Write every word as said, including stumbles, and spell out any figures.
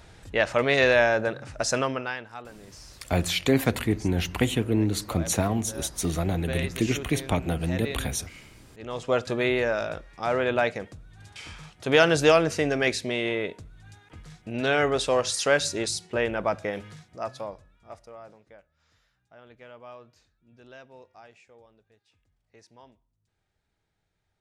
Yeah, for me, uh, the, as a number nine, Helen is. Als stellvertretende Sprecherin des Konzerns ist Susanne eine beliebte Gesprächspartnerin der Presse. He knows where to be. Uh, I really like him. To be honest, the only thing that makes me nervous or stressed is playing a bad game. That's all. After I don't care. I only care about the level I show on the pitch. His mom.